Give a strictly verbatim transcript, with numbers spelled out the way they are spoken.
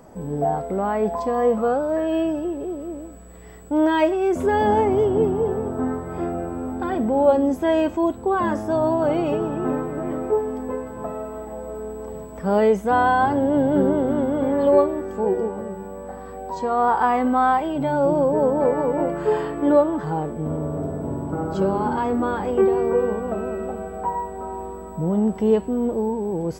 lạc loài chơi với ngày rơi. Tai buồn giây phút qua rồi, thời gian luống phụ cho ai mãi đâu, luống hận cho ai mãi đâu. Muôn kiếp u